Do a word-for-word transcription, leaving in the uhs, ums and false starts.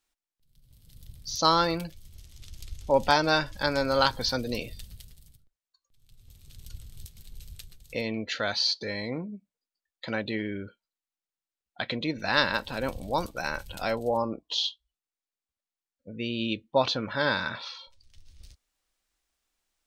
sign or banner and then the lapis underneath. Interesting. Can I do... I can do that. I don't want that. I want the bottom half.